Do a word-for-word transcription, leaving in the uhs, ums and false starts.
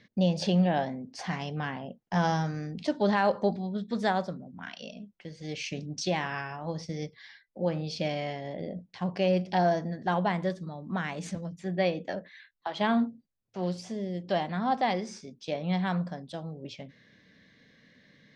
年轻人才买，嗯，就不太不不不不知道怎么买耶，就是询价啊，或是问一些淘给呃老板这怎么卖什么之类的，好像不是对啊，然后再来是时间，因为他们可能中午以前